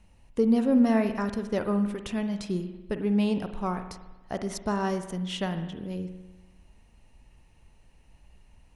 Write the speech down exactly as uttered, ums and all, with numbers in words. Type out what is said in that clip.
They never marry out of their own fraternity, but remain apart, a despised and shunned wraith.